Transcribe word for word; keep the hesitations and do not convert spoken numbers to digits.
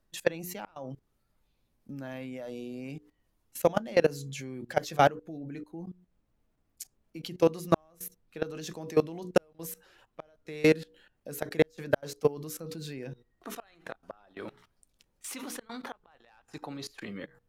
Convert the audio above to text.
diferencial, né? E aí são maneiras de cativar o público e que todos nós, criadores de conteúdo, lutamos para ter essa criatividade todo santo dia. Por falar em trabalho, se você não trabalhasse como streamer,